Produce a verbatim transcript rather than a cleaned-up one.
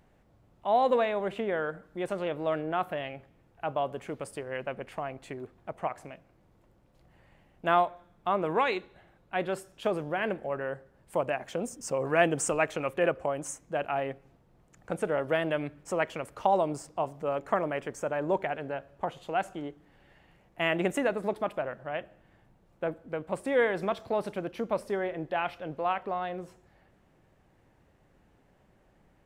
all the way over here, we essentially have learned nothing about the true posterior that we're trying to approximate. Now, on the right, I just chose a random order for the actions, so a random selection of data points that I consider a random selection of columns of the kernel matrix that I look at in the partial Cholesky. And you can see that this looks much better, right? The, the posterior is much closer to the true posterior in dashed and black lines.